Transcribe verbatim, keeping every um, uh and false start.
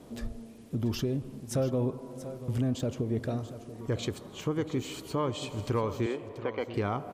duszy, całego wnętrza człowieka. Jak się człowiek już w coś wdroży, tak jak ja,